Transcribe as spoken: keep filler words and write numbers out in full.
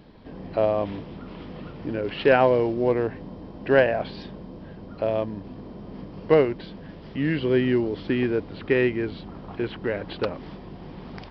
um, you know, shallow water drafts um, boats, usually you will see that the skeg is, is scratched up.